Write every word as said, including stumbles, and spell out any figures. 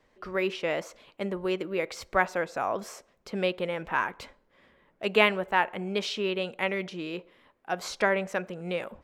gracious in the way that we express ourselves to make an impact. Again, with that initiating energy of starting something new.